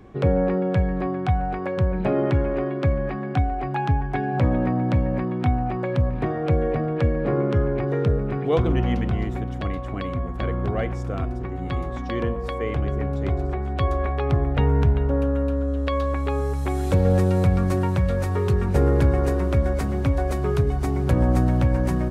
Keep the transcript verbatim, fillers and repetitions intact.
Welcome to Newman News for twenty twenty. We've had a great start to the year. Students, families and teachers.